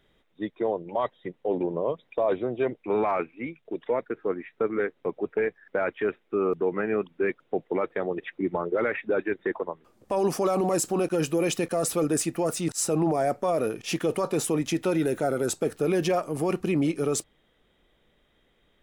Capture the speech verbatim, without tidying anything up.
zic eu, în maxim o lună, să ajungem la zi cu toate solicitările făcute pe acest domeniu de populația municipiului Mangalia și de agenții economici. Paul Foleanu mai spune că își dorește ca astfel de situații să nu mai apară și că toate solicitările care respectă legea vor primi răspuns.